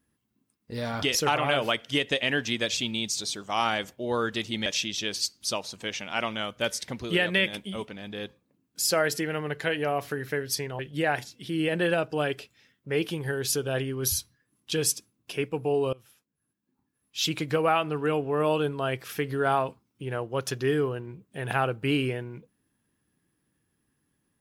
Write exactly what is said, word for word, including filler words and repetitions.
Yeah, get, I don't know, like get the energy that she needs to survive, or did he mean that she's just self-sufficient? I don't know. That's completely yeah, open, Nick, en- open-ended. Sorry, Steven, I'm going to cut you off for your favorite scene. Yeah, he ended up like making her so that he was just capable of, she could go out in the real world and like figure out, you know, what to do and, and how to be. And